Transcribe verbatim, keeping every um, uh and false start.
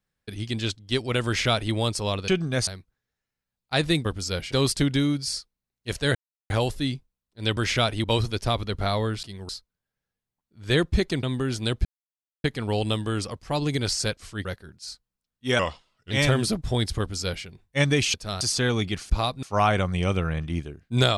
that he can just get whatever shot he wants a lot of the Shouldn't time. I think for possession, those two dudes, if they're healthy and they're shot, he both at the top of their powers. Their pick and numbers and their pick and roll numbers are probably going to set free records. Yeah, in and, terms of points per possession, and they shouldn't necessarily get popped fried on the other end either. No.